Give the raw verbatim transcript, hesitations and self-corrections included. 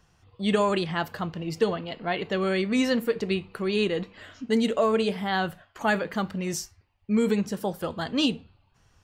you'd already have companies doing it, right? If there were a reason for it to be created, then you'd already have private companies moving to fulfill that need.